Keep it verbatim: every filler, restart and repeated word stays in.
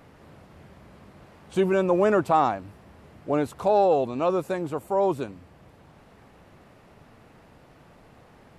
So even in the wintertime, when it's cold and other things are frozen,